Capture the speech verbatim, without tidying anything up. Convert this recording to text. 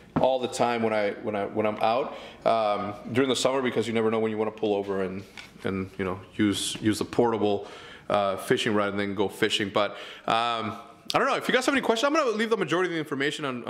all the time when I when I when I'm out um, during the summer, because you never know when you want to pull over and and you know use use the portable uh, fishing rod and then go fishing. But um, I don't know if you guys have any questions. I'm gonna leave the majority of the information on